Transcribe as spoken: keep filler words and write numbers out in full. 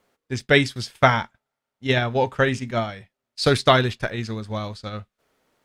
This base was fat. Yeah, what a crazy guy. So stylish to Azel as well, so